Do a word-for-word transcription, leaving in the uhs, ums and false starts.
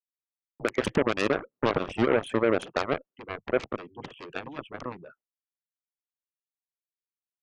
D'aquesta manera, la regió va ser devastada i la pròspera indústria agrària es va arruïnar.